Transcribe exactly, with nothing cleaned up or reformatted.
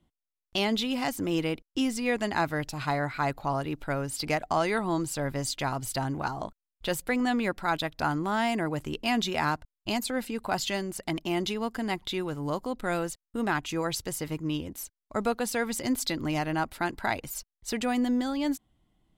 Angie has made it easier than ever to hire high-quality pros to get all your home service jobs done well. Just bring them your project online or with the Angie app, answer a few questions, and Angie will connect you with local pros who match your specific needs. Or book a service instantly at an upfront price. So join the millions